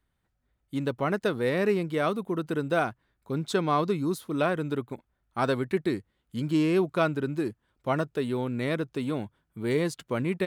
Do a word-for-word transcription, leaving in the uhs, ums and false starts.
இந்தப் பணத்த வேற எங்கேயாவது கொடுத்திருந்தா கொஞ்சமாவது யூஸ்ஃபுல்லா இருந்திருக்கும், அத விட்டுட்டு இங்கேயே உக்காந்திருந்து பணத்தையும் நேரத்தையும் வேஸ்ட் பண்ணிட்டேன்.